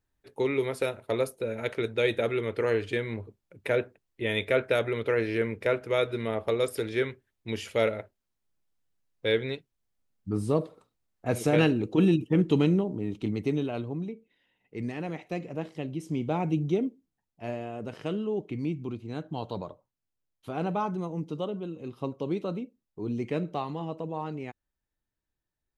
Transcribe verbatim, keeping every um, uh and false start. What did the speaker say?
كله مثلا خلصت اكل الدايت قبل ما تروح الجيم، كلت يعني كلت قبل ما تروح الجيم، كلت بعد ما خلصت الجيم، مش فارقة. فاهمني؟ بالظبط. بس انا وكان اللي كل اللي فهمته منه من الكلمتين اللي قالهم لي ان انا محتاج ادخل جسمي بعد الجيم، آه، ادخل له كميه بروتينات معتبره. فانا بعد ما قمت ضارب ال- الخلطبيطه دي واللي كان طعمها طبعا